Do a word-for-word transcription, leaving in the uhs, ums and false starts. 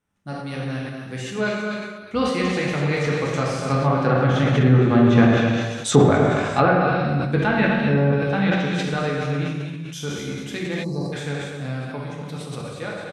nadmierny wysiłek, plus jeszcze informujecie podczas rozmowy telefonicznej, kiedy już będzie super. Ale pytanie, pytanie oczywiście dalej brzmi, czy, czy i w jaki zakresie powinniśmy to stosować? Jak?